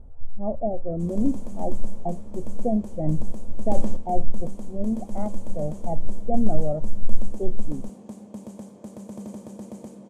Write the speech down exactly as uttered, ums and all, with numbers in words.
However, many types of suspension, such as the swing axle, have similar issues.